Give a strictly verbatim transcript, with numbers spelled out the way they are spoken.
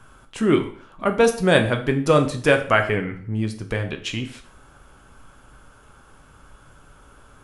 True, our best men have been done to death by him, mused the bandit chief.